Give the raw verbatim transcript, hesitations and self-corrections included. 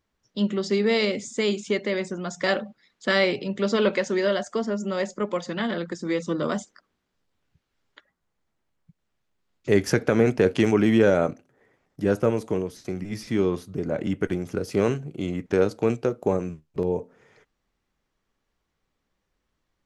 inclusive seis, siete veces más caro. O sea, e- incluso lo que ha subido las cosas no es proporcional a lo que subió el sueldo básico. Exactamente, aquí en Bolivia ya estamos con los indicios de la hiperinflación y te das cuenta cuando